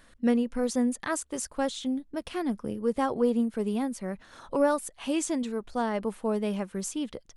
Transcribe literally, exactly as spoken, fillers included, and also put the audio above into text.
Many persons ask this question mechanically without waiting for the answer, or else hasten to reply before they have received it.